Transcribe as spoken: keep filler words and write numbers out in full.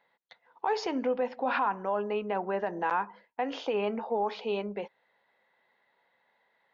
Oes unrhyw beth gwahanol neu newydd yna, yn lle'n holl hen beth?